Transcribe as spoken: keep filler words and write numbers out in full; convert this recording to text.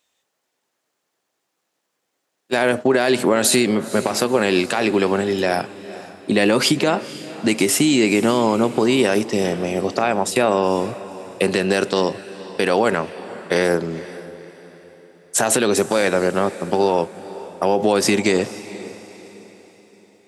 Claro, es pura álgebra. Bueno, sí, me, me pasó con el cálculo, ponerle la, y la lógica de que sí, de que no, no podía, ¿viste? Me costaba demasiado entender todo. Pero bueno, eh, se hace lo que se puede también, ¿no? Tampoco, tampoco puedo decir que